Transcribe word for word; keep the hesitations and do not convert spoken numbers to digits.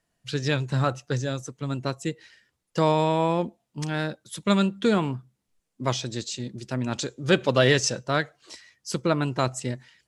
Przedziałem temat i powiedziałem o suplementacji, to suplementują wasze dzieci witaminami, czy wy podajecie, tak? Suplementację.